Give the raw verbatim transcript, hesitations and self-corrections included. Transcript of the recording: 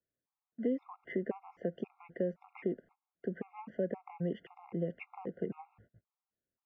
This triggers circuit breakers to trip to prevent further damage to the electrical equipment.